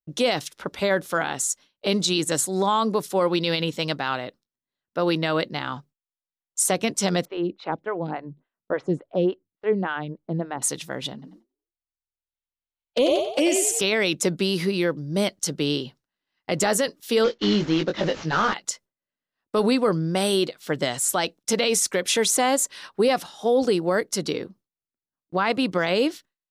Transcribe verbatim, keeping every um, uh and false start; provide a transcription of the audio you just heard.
gift prepared for us in Jesus long before we knew anything about it, but we know it now. Second Timothy chapter one, verses eight through nine in the Message version. It is scary to be who you're meant to be. It doesn't feel easy because it's not. But we were made for this. Like today's scripture says, we have holy work to do. Why be brave?